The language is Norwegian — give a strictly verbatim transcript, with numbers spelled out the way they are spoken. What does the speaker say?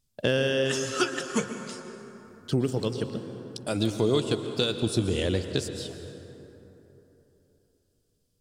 Eh, tror du folk hadde kjøpt det? Du får jo kjøpt to C V elektrisk.